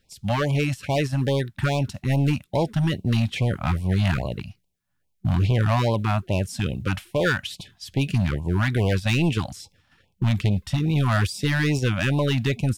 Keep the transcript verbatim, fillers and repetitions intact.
It's Borges, Heisenberg, Kant, and the ultimate nature of reality. We'll hear all about that soon. But first, speaking of rigorous angels, we continue our series of Emily Dickinson